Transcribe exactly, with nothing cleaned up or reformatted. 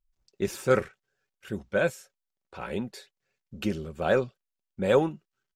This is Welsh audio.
Uthr, rhywbeth, paent, gulddail, mewn,